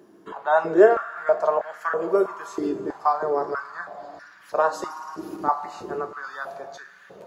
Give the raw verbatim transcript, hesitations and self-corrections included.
dan dia nggak terlalu over juga gitu sih, tekalnya warnanya serasi, rapih, enak dilihat, kece.